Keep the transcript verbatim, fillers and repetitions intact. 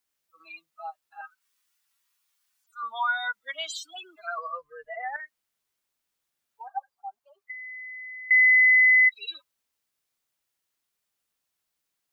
me, but um, some more British lingo over there. What else, something? You.